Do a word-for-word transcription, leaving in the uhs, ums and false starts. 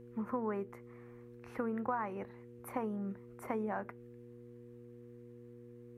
Lwyd, llwyn gwair, teim, taeog.